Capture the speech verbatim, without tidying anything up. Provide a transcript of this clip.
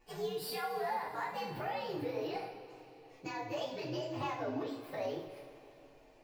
You showed up. I've been praying to you. Now, David didn't have a weak faith.